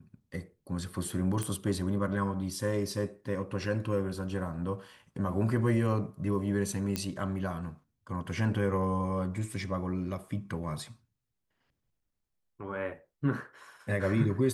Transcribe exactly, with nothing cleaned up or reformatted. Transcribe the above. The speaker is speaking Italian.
è come se fosse un rimborso spese, quindi parliamo di sei, sette, ottocento euro esagerando, e ma comunque poi io devo vivere sei mesi a Milano, con ottocento euro giusto ci pago l'affitto quasi. Uè. Hai capito? Questo